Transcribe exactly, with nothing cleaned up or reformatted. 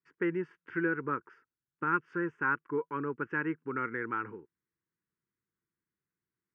Spanish thriller box पाँच सय सात को अनौपचारिक पुनर्निर्माण हो।